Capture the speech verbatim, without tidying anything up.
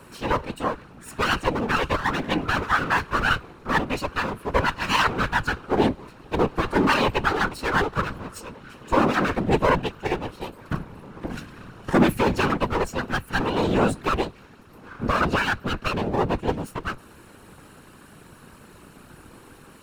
ছিল কিছু স্কুল আছে এবং বাড়িতে অনেক দিন বাংলা করা গান বেশি টান ফুটে না থাকে আমরা কাজ করি এবং প্রথম বাড়িতে বাংলাদেশে রান করা হয়েছে। চলুন আমরা একটু ভিতরের দিক থেকে দেখি। তবে ফ্রিজ যেমনটা বলেছি আপনার ফ্যামিলি ইউজ করি, দরজায় আপনার প্যাডিংগুলো দেখলে বুঝতে পারবেন।